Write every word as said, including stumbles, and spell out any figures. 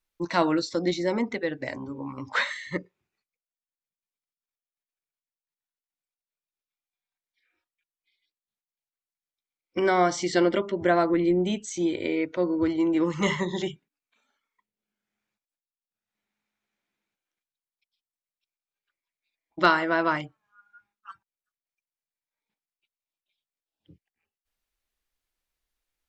Cavolo, sto decisamente perdendo comunque. No, sì, sono troppo brava con gli indizi e poco con gli indovinelli. Vai, vai, vai.